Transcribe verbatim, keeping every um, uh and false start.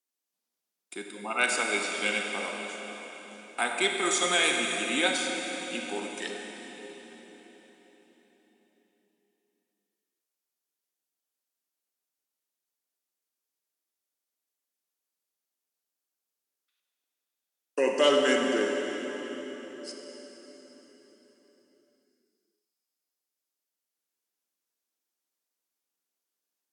que tomara esas decisiones para vos. ¿A qué persona elegirías y por qué? Totalmente.